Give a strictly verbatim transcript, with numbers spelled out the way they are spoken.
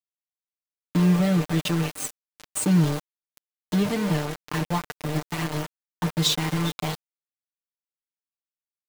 You will rejoice, singing, even though I walk through the valley of the shadow of death.